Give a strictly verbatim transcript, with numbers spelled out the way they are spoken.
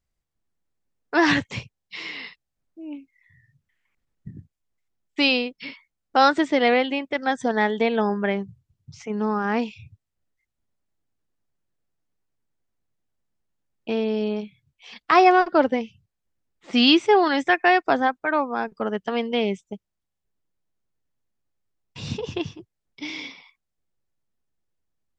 Arte. Sí, ¿cuándo se celebra el Día Internacional del Hombre? Si no hay. Eh... Ah, ya me acordé. Sí, según esto acaba de pasar, pero me acordé también de este.